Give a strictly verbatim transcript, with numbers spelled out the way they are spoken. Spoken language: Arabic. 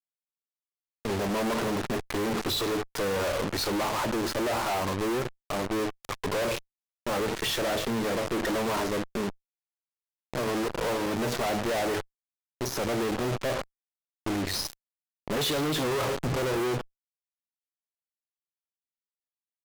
لما هما كانوا متنكرين في صورة بيصلحوا حد بيصلح عربية عربية خضار وعربية في الشارع عشان يعرفوا يكلموا مع زبائن والناس معدية عليهم. لسه الراجل بينطق بوليس ماشي يا باشا، هو واحد طالع ايه